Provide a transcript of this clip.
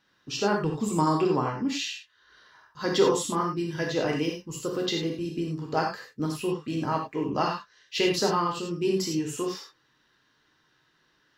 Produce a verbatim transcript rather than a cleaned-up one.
dokuz mağdur varmış. Hacı Osman bin Hacı Ali, Mustafa Çelebi bin Budak, Nasuh bin Abdullah, Şemsi Hatun binti Yusuf,